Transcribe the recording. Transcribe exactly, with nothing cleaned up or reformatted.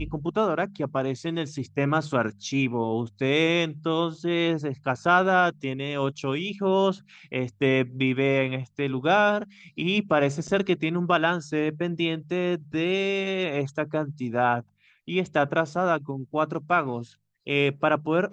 mi computadora que aparece en el sistema su archivo. Usted entonces es casada, tiene ocho hijos, este, vive en este lugar y parece ser que tiene un balance pendiente de esta cantidad y está atrasada con cuatro pagos. Eh, para poder